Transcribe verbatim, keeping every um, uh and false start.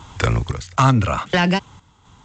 lucrul ăsta. Andra. La